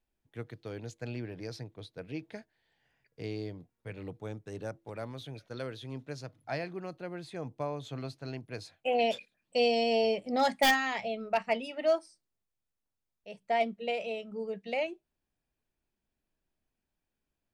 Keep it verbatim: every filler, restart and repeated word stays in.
Creo que todavía no está en librerías en Costa Rica, em, pero lo pueden pedir a- por Amazon. Está la versión impresa. ¿Hay alguna otra versión, Pau? ¿Solo está en la impresa? Eh, eh, no, está en Baja Libros, está en, Play- en Google Play.